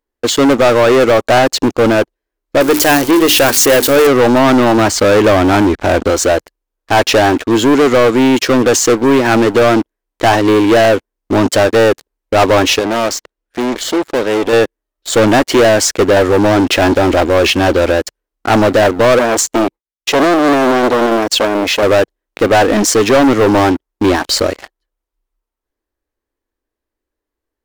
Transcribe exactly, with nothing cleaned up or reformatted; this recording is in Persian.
سن وقایع را قطع می کند و به تحلیل شخصیت‌های رمان و مسائل آنان می‌پردازد. هرچند حضور راوی چون قصه‌گوی همدان، تحلیلگر، منتقد، روانشناس، فیلسوف و غیره سنتی است که در رمان چندان رواج ندارد، اما در بار هستی چنان هنرمندانه مطرح می‌شود که بر انسجام رمان می‌افزاید.